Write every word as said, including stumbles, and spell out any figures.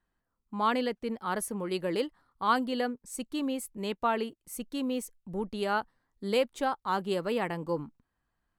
மாநிலத்தின் அரசு மொழிகளில் ஆங்கிலம், சிக்கிமீஸ் நேபாளி, சிக்கிமீஸ் (பூட்டியா), லேப்ச்சா ஆகியவை அடங்கும்.